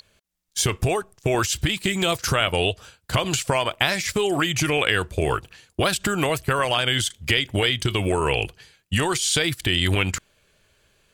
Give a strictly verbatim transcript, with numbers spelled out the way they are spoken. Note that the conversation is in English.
Support for Speaking of Travel comes from Asheville Regional Airport, Western North Carolina's gateway to the world. Your safety when